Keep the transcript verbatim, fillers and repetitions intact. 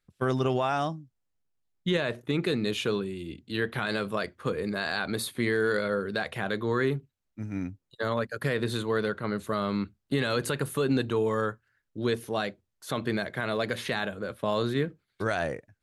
for a little while? Yeah, I think initially you're kind of like put in that atmosphere or that category. Mm-hmm. You know, like, okay, this is where they're coming from. You know, it's like a foot in the door with like something that kind of like a shadow that follows you. Right.